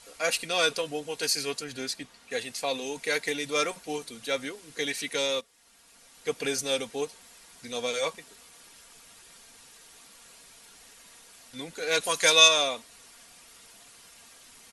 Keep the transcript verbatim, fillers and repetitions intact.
Acho que não é tão bom quanto esses outros dois que, que a gente falou, que é aquele do aeroporto. Já viu? O que ele fica, fica preso no aeroporto de Nova York. Nunca é com aquela.